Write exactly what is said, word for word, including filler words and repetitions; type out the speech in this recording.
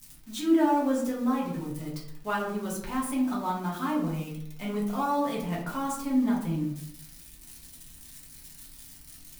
Judar was delighted with it while he was passing along the highway, and withal it had cost him nothing.